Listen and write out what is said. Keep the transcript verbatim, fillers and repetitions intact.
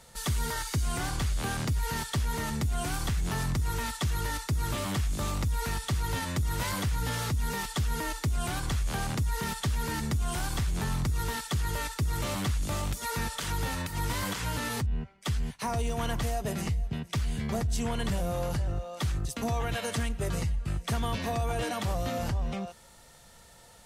How you wanna feel, baby? What you wanna know? Just pour another drink, baby. Come on, pour a little more.